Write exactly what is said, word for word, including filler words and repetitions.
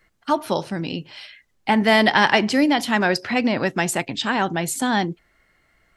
helpful for me. And then uh, I, during that time, I was pregnant with my second child, my son.